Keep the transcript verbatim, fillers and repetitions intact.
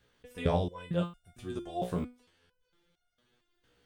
if they all lined up and threw the ball from